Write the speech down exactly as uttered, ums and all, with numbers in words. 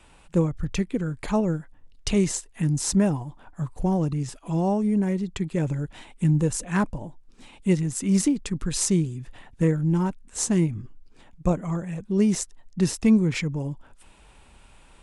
though a particular color, taste, and smell are qualities all united together in this apple, it is easy to perceive they are not the same, but are at least distinguishable